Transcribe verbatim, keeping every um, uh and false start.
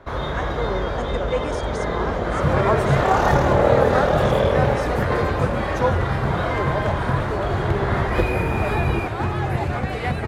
Like the biggest response.